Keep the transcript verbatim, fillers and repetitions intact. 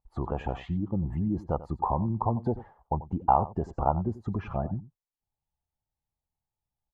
zu recherchieren, wie es dazu kommen konnte und die Art des Brandes zu beschreiben?